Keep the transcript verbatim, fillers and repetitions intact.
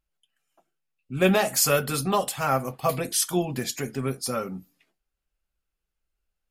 Lenexa does not have a public school district of its own.